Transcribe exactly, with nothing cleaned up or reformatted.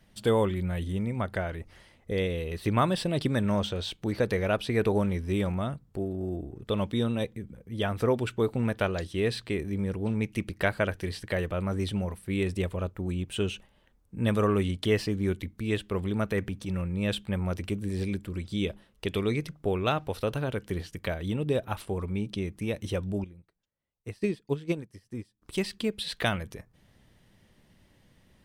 Είστε όλοι να γίνει, μακάρι. Ε, θυμάμαι σε ένα κείμενό σας που είχατε γράψει για το γονιδίωμα, που, τον οποίο για ανθρώπους που έχουν μεταλλαγές και δημιουργούν μη τυπικά χαρακτηριστικά, για παράδειγμα δυσμορφίες, διαφορά του ύψος, νευρολογικές ιδιοτυπίες, προβλήματα επικοινωνίας, πνευματική δυσλειτουργία. Και το λέω γιατί πολλά από αυτά τα χαρακτηριστικά γίνονται αφορμή και αιτία για bullying. Εσείς ως γενετιστής, ποιες σκέψεις κάνετε?